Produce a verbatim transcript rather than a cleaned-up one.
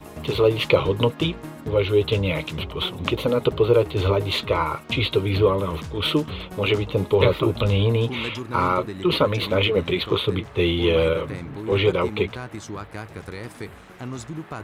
Z hľadiska hodnoty uvažujete nejakým spôsobom. Keď sa na to pozeráte z hľadiska čisto vizuálneho vkusu, môže byť ten pohľad úplne iný a tu sa my snažíme prispôsobiť tej požiadavke